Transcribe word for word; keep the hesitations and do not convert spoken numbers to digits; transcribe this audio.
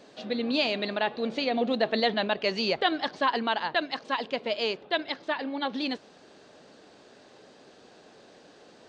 بالمئة من المرأة التونسية موجودة في اللجنة المركزية. تم إقصاء المرأة، تم إقصاء الكفاءات، تم إقصاء المناضلين.